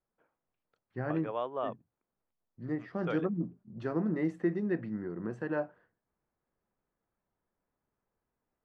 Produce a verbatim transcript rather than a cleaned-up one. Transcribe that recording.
Yani Aga valla ne şu an söyle. canım canımın ne istediğini de bilmiyorum. Mesela